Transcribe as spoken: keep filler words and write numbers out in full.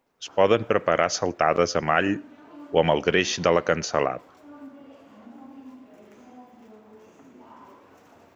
Es poden preparar saltades amb all o amb el greix de la cansalada.